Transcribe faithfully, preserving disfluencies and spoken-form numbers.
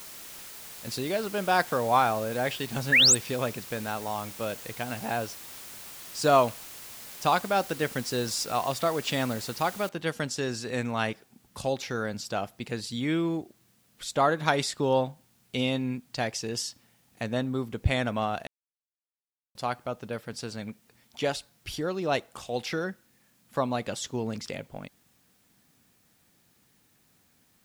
And so you guys have been back for a while. It actually doesn't really feel like it's been that long, but it kind of has. So talk about the differences. I'll start with Chandler. So talk about the differences in like culture and stuff, because you started high school in Texas and then moved to Panama. Talk about the differences in just purely like culture from like a schooling standpoint.